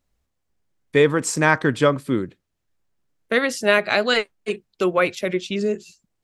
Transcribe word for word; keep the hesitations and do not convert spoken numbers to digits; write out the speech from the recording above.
Favorite snack or junk food? Favorite snack? I like the white cheddar Cheez-Its.